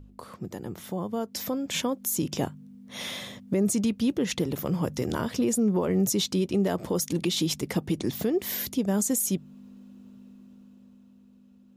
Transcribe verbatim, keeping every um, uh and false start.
mit einem Vorwort von Schott Ziegler. Wenn Sie die Bibelstelle von heute nachlesen wollen, sie steht in der Apostelgeschichte Kapitel fünf, die Verse sieben.